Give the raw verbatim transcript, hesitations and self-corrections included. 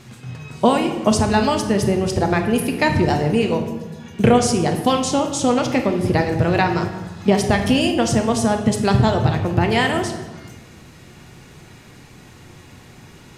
Hoy os hablamos desde nuestra magnífica ciudad de Vigo. Rosy y Alfonso son los que conducirán el programa. Y hasta aquí nos hemos desplazado para acompañaros.